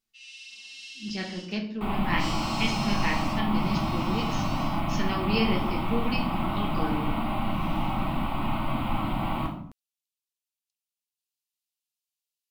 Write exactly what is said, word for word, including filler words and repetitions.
Ja que aquest programari és pagat per diners públics, se n'hauria de fer públic el codi.